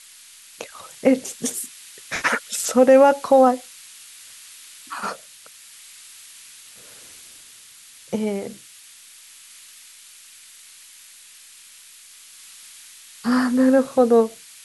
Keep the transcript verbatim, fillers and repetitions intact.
え、つそれは怖い。えー、ああ、なるほど。